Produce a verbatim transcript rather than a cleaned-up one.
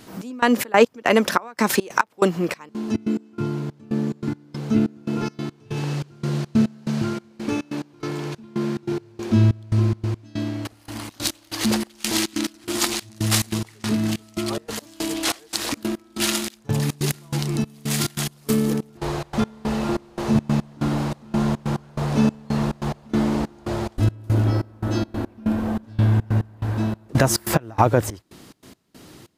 die man vielleicht mit einem Trauercafé abrunden kann. Das verlagert sich.